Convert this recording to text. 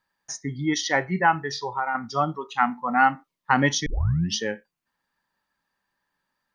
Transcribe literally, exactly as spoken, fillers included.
بستگی شدیدم به شوهرم جان رو کم کنم همه چی میشه.